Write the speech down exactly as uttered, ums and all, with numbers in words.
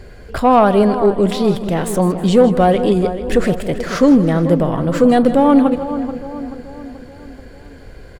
Karin och Ulrika som jobbar i projektet Sjungande barn. Och Sjungande barn har vi